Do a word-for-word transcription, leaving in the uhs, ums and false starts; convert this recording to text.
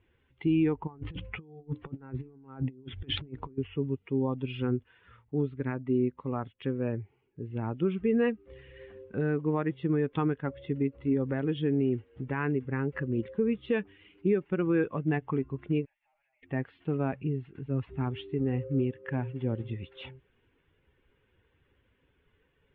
i o koncertu pod nazivom Mladi i uspešni koji je u subotu održan u zgradi Kolarčeve zadužbine. Govorit ćemo i o tome kako će biti obeleženi dani Branka Miljkovića i o prvoj od nekoliko knjiga tekstova iz zaostavštine Mirka Đorđevića.